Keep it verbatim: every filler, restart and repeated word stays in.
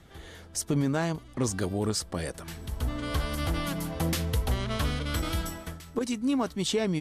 Вспоминаем разговоры с поэтом. В эти дни мы отмечаем